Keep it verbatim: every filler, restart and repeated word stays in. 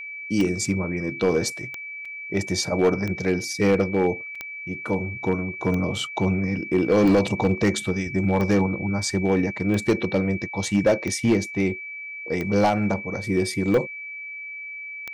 y encima viene todo este, este sabor de entre el cerdo y con, con, con, los, con el, el, el otro contexto de, de morder una, una cebolla que no esté totalmente cocida, que sí esté eh, blanda, por así decirlo.